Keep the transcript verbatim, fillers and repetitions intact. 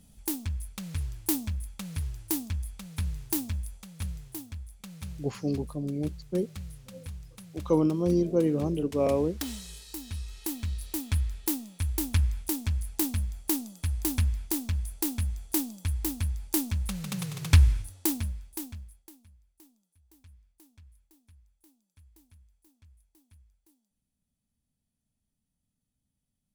gufunguka mu mutwe ukabona amahirwe ari iruhande rwawe